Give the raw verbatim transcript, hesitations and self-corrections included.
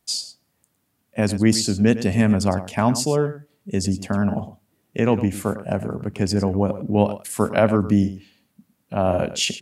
as we submit to him as our counselor is eternal. It'll be forever, because it'll will forever be uh, ch